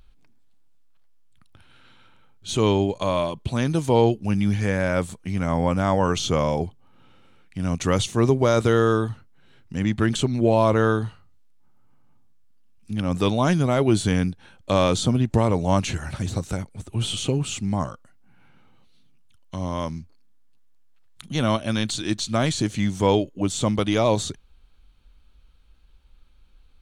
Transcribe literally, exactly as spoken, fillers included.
So uh, plan to vote when you have, you know, an hour or so. You know, dress for the weather, maybe bring some water. You know, the line that I was in, uh, somebody brought a lawn chair, and I thought that was so smart. Um, you know, and it's it's nice if you vote with somebody else.